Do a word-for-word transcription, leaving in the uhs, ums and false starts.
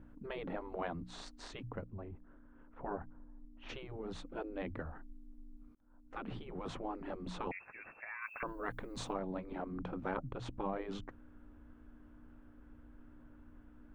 made him wince secretly, for she was a nigger. That he was one himself from reconciling him to that despised